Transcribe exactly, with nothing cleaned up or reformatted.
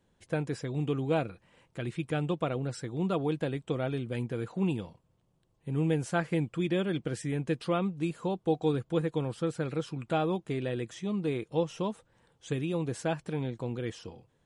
Instante segundo lugar, calificando para una segunda vuelta electoral el veinte de junio. En un mensaje en Twitter, el presidente Trump dijo, poco después de conocerse el resultado, que la elección de Ossoff sería un desastre en el Congreso.